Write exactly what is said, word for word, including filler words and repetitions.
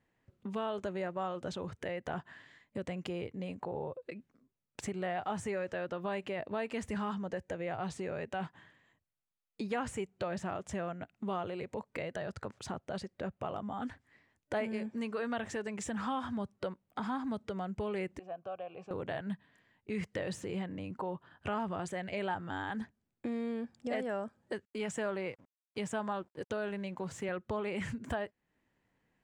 valtavia valtasuhteita, jotenkin niin kuin, silleen asioita, joita on vaikea, vaikeasti hahmotettavia asioita. Ja sitten toisaalta se on vaalilipukkeita, jotka saattaa syttyä palamaan. Tai mm. niin kuin ymmärrätkö jotenkin sen hahmottom, hahmottoman poliittisen todellisuuden yhteys siihen niin kuin rahvaaseen elämään. Mm, joo, et, joo. Et, ja se oli, ja samalla toi oli niin kuin siellä poli, tai